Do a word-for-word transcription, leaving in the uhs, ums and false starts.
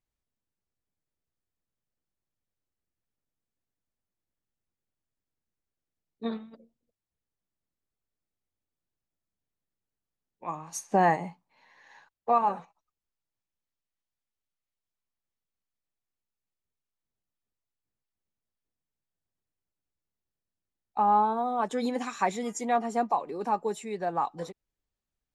嗯，哇塞，哇，啊，就是因为他还是尽量他想保留他过去的老的这个。